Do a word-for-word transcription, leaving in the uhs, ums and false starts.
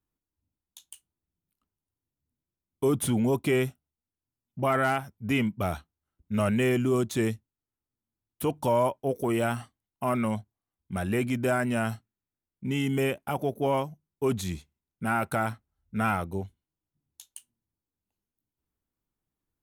Otu nwoke gbara dimkpa nọ n'elu oche, tụkọọ ụkwụ ya ọnụ ma legide anya n'ime akwụkwọ o ji n'aka na-agụ.